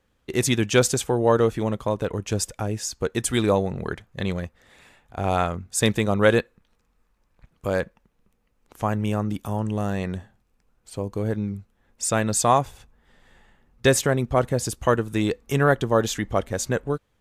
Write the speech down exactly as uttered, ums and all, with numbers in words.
It's either Justice for Wardo, if you want to call it that, or just Ice, but it's really all one word. Anyway, um, same thing on Reddit, but find me on the online. So I'll go ahead and sign us off. Death Stranding Podcast is part of the Interactive Artistry Podcast Network.